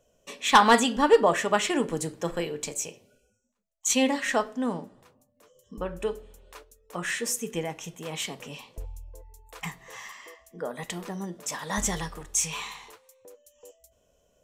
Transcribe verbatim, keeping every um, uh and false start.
সামাজিকভাবে বসবাসের উপযুক্ত হয়ে উঠেছে। ছেঁড়া স্বপ্ন বড্ড অস্বস্তিতে রাখে তিয়াশাকে। গলাটাও কেমন জ্বালা জ্বালা করছে।